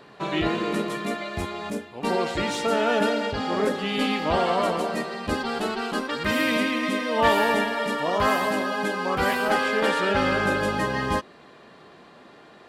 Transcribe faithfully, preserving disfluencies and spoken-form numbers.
Moři se prodívá, milová mne a čeře.